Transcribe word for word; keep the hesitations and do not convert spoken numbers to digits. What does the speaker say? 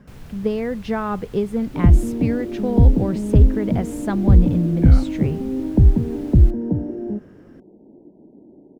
their job isn't as spiritual or sacred as someone in ministry.